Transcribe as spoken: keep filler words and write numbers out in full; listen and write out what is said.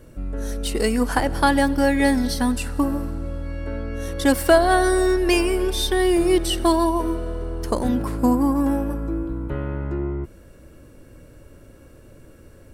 却又害怕两个人相处，这分明是一种痛苦。